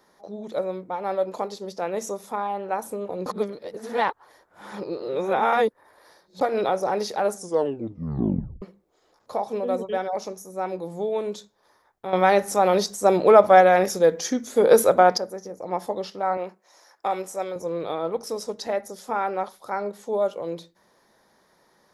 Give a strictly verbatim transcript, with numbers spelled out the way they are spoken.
gut. Also, bei anderen Leuten konnte ich mich da nicht so fallen lassen und ja, ja, können also eigentlich alles zusammen kochen oder so. Wir haben ja auch schon zusammen gewohnt. Äh, waren jetzt zwar noch nicht zusammen im Urlaub, weil er nicht so der Typ für ist, aber er hat tatsächlich jetzt auch mal vorgeschlagen, ähm, zusammen in so 'n, äh, Luxushotel zu fahren nach Frankfurt und